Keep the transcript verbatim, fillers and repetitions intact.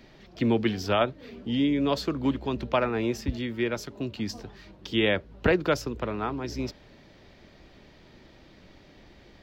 que mobilizar, e nosso orgulho quanto paranaense de ver essa conquista, que é para a educação do Paraná, mas em